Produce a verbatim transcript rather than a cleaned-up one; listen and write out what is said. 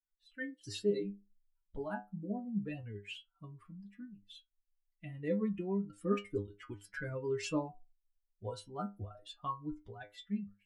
Strange to say, black mourning banners hung from the trees, and every door in the first village which the travelers saw was likewise hung with black streamers.